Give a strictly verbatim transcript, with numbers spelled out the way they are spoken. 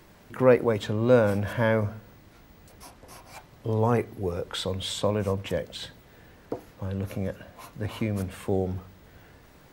Great way to learn how light works on solid objects by looking at the human form